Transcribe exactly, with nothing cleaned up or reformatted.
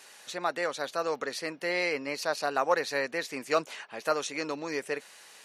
José Mateos ha estado presente en esas labores de extinción, ha estado siguiendo muy de cerca